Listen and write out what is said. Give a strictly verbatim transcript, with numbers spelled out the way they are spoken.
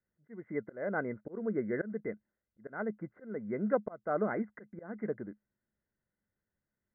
இஞ்சி விஷயத்துல நான் என் பொறுமையை இழந்துட்டேன். இதனால கிச்சன்ல எங்க பார்த்தாலும் ஐஸ் கட்டியா கிடக்குது.